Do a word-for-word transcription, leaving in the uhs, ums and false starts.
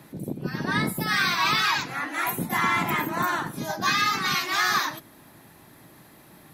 నమస్కారం నమస్కారము శుభ